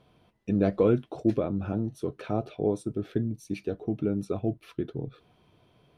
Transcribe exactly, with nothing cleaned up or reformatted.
In der Goldgrube am Hang zur Karthause befindet sich der Koblenzer Hauptfriedhof.